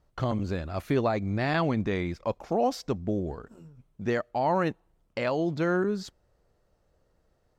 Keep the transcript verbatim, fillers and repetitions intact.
comes in. I feel like nowadays, across the board, there aren't elders